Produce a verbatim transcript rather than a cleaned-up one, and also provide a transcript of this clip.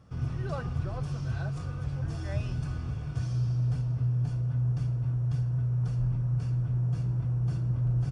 You like got some acid or something? Great.